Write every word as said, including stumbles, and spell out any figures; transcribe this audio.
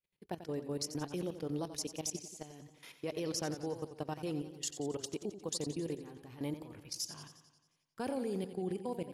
Epätoivoisena eloton lapsi käsissään ja Elsan kuohottava hengitys kuulosti ukkosen jyrinältä hänen korvissaan. Karoliine kuuli oven